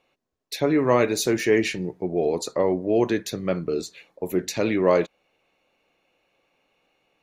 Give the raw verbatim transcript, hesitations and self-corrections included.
Telluride Association awards are awarded to members of the Telluride